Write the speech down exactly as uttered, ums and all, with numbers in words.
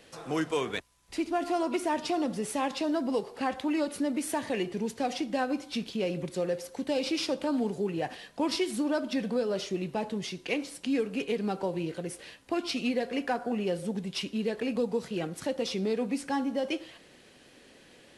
მოიპოვებენ. თვითმმართველობის არჩევნებზე საარჩევნო ბლოკ ქართული ოცნების სახელით რუსთავში დავით ჯიქია იბრძოლებს, ქუთაისში შოთა მურღულია, გორში ზურაბ ჯირგველაშვილი, ბათუმში კენჭს გიორგი ერმაკოვი იყრის, ფოთში ირაკლი კაკულია, ზუგდიდში ირაკლი გოგოხია, მცხეთაში მერობის კანდიდატი